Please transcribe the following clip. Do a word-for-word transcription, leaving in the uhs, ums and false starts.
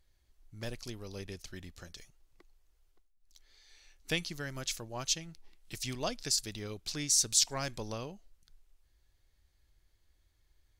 medically related three D printing. Thank you very much for watching. If you like this video, please subscribe below.